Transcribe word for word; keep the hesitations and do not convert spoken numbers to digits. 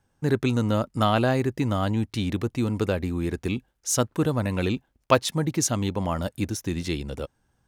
നിരപ്പിൽ നിന്ന് നാലായിരത്തി നാന്നൂറ്റി ഇരുപത്തിയൊമ്പത് അടി ഉയരത്തിൽ സത്പുര വനങ്ങളിൽ പച്മടിക്ക് സമീപമാണ് ഇത് സ്ഥിതി ചെയ്യുന്നത്.